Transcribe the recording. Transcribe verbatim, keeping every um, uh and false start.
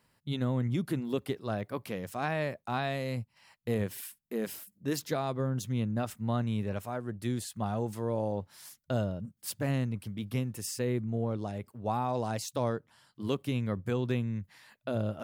you know, and you can look at like, okay, if I, I, if, if this job earns me enough money that if I reduce my overall uh, spend and can begin to save more, like while I start looking or building uh,